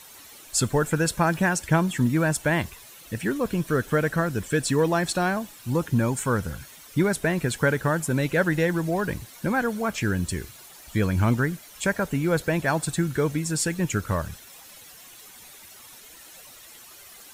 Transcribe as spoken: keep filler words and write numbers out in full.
Support for this podcast comes from U S. Bank. If you're looking for a credit card that fits your lifestyle, look no further. U S. Bank has credit cards that make every day rewarding, no matter what you're into. Feeling hungry? Check out the U S. Bank Altitude Go Visa Signature Card.